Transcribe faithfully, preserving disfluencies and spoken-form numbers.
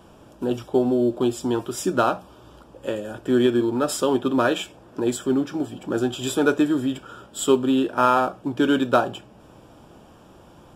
né, de como o conhecimento se dá, é, a teoria da iluminação e tudo mais, né, isso foi no último vídeo, mas antes disso ainda teve o vídeo sobre a interioridade.